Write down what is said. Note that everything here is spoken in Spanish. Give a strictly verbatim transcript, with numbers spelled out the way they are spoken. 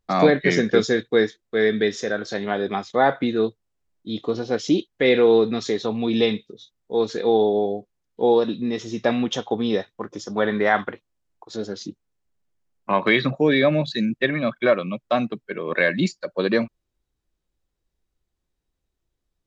Ah, ok, fuertes, ok. entonces pues pueden vencer a los animales más rápido y cosas así, pero no sé, son muy lentos o, se- o, o necesitan mucha comida porque se mueren de hambre, cosas así. Ah, ok, es un juego, digamos, en términos, claro, no tanto, pero realista, podríamos